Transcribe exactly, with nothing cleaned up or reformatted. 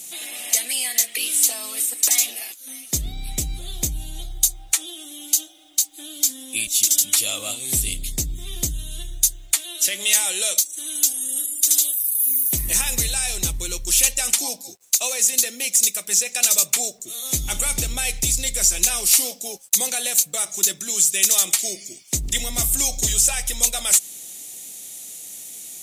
Dummy on the beat, so it's a banger. Ichi, Java, sick. Check me out, look. A hungry lion, Apollo Kusheta and Kuku. Always in the mix, nikapezeka na babuku. I grab the mic, these niggas are now shuku. Monga left back with the blues, they know I'm kuku. Dimwe mafluku, Yusaki monga mas...